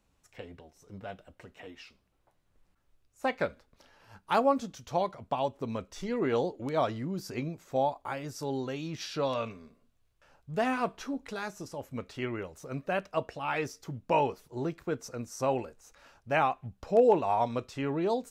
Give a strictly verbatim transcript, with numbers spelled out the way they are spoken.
cables in that application. Second, I wanted to talk about the material we are using for isolation. There are two classes of materials, and that applies to both liquids and solids. There are polar materials